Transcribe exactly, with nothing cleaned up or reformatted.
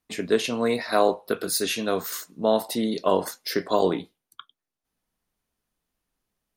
traditionally held the position of Mufti of Tripoli.